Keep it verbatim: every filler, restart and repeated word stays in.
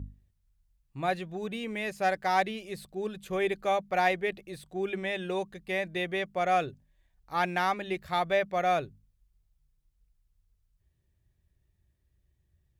मजबूरीमे सरकारी इसकुल छोड़ि कऽ प्राइवेट इसकुलमे लोककेँ देबय पड़ल आ नाम लिखाबय पड़ल।